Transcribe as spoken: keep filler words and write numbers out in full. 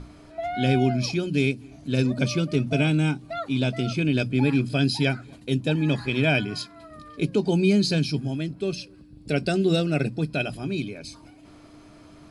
La evolución de la educación temprana y la atención en la primera infancia en términos generales. Esto comienza en sus momentos tratando de dar una respuesta a las familias.